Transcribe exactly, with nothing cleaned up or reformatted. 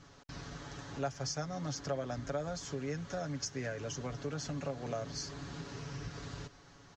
La façana on es troba l'entrada s'orienta a migdia i les obertures són regulars.